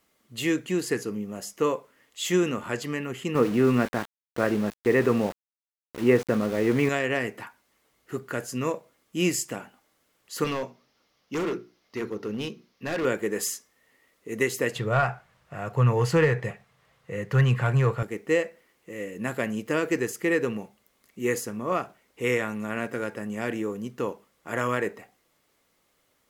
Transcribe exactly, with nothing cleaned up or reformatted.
じゅうきゅう節を見ますと、週の初めの日の夕方がありますけれども、イエス様がよみがえられた復活のイースターのその夜ということになるわけです。弟子たちはこの恐れて戸に鍵をかけて中にいたわけですけれども、イエス様は平安があなた方にあるようにと現れて、